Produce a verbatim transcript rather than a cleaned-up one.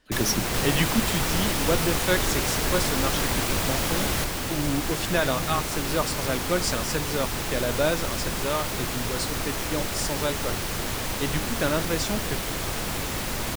Et du coup, tu te dis, what the fuck, c'est c'est quoi ce marché complètement con où au final, un hard seltzer sans alcool, c'est un seltzer, qui à la base, un seltzer est une boisson pétillante sans alcool. Et du coup, tu as l'impression que